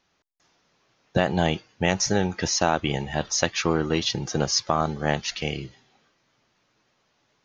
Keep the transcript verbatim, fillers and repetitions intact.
That night, Manson and Kasabian have sexual relations in a Spahn Ranch cave.